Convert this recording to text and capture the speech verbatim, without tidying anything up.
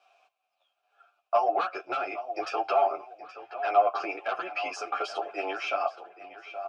I'll work at night until dawn, and I'll clean every piece of crystal in your shop.